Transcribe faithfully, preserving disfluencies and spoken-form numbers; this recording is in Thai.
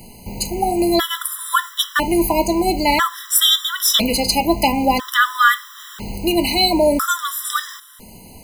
ชั่วโมงนึงแล้วคุณแป๊บนึงฟ้าจะมืดแล้วเห็นอยู่ชัดๆว่ากลางวันนี่มันห้าโมง